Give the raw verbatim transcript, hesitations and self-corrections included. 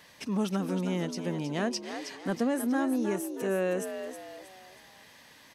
Można wymieniać i wymieniać. Natomiast z nami jest